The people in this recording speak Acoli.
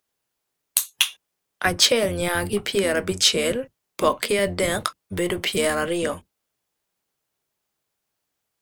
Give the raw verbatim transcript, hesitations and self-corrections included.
Acel nyanga ki pyerabicel pok ki adek bedo pyeraryo.